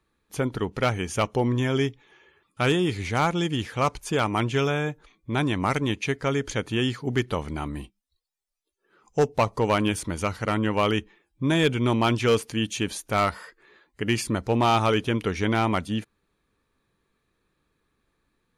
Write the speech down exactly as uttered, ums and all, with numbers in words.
centru Prahy zapomněli a jejich žárliví chlapci a manželé na ně marně čekali před jejich ubytovnami. Opakovaně jsme zachraňovali nejedno manželství či vztah, když jsme pomáhali těmto ženám a dívkám